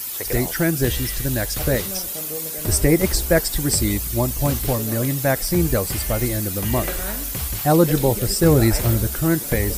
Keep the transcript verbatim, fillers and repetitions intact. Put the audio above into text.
state transitions to the next phase. The state expects to receive one point four million vaccine doses by the end of the month. Eligible facilities under the current phase